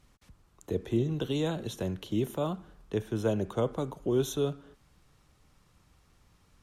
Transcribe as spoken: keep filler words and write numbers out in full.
Der Pillendreher ist ein Käfer, der für seine Körpergröße